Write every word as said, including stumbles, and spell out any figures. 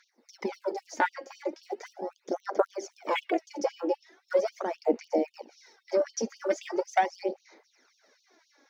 तो यहाँ पर जब सारा तैयार किया था तो अब हम इसमें ऐड करते जाएंगे और ये फ्राई करते जाएंगे। जब अच्छी तरह मसाले के साथ